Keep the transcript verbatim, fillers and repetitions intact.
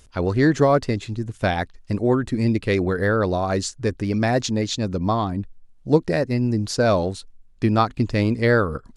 I will here draw attention to the fact, in order to indicate where error lies, that the imagination of the mind, looked at in themselves, do not contain error.